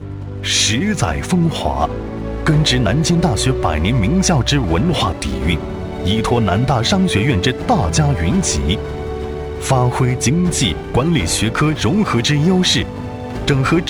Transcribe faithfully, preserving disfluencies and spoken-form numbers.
十载风华，根植南京大学百年名校之文化底蕴，依托南大商学院之大家云集，发挥经济管理学科融合之优势，整合